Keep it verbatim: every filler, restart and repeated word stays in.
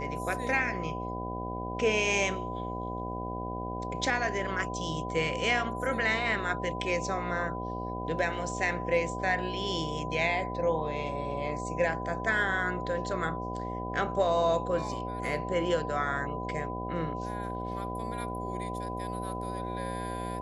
di quattro anni che ha la dermatite e è un problema perché insomma dobbiamo sempre star lì dietro e si gratta tanto, insomma è un po' così, è il Povera. periodo anche. Mm. Eh, ma come la curi? Cioè ti hanno dato delle